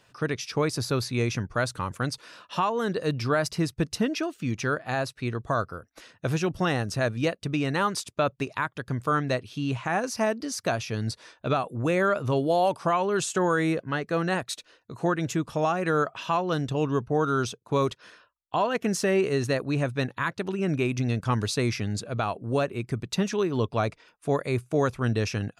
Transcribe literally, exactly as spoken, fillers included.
Critics' Choice Association press conference, Holland addressed his potential future as Peter Parker. Official plans have yet to be announced, but the actor confirmed that he has had discussions about where the wall crawler story might go next. According to Collider, Holland told reporters, quote, "All I can say is that we have been actively engaging in conversations about what it could potentially look like for a fourth rendition